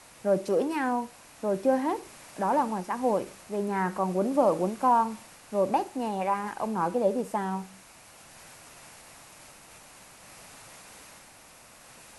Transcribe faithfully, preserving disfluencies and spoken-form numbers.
rồi chửi nhau, rồi chưa hết, đó là ngoài xã hội, về nhà còn quấn vợ quấn con, rồi bét nhè ra, ông nói cái đấy thì sao?